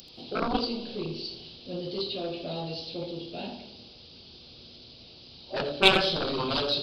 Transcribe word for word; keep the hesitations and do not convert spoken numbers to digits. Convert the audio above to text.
It might increase when the discharge valve is throttled back. I personally like to